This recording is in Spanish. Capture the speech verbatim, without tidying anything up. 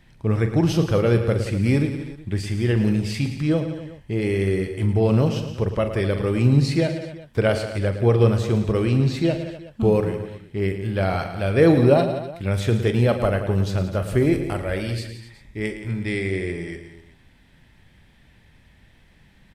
con los recursos que habrá de percibir, recibir el municipio eh, en bonos por parte de la provincia, tras el acuerdo Nación-Provincia por eh, la, la deuda que la Nación tenía para con Santa Fe a raíz eh, de...